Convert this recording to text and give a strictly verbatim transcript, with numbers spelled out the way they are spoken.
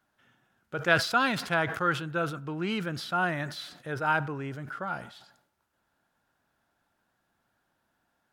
But that science tag person doesn't believe in science as I believe in Christ.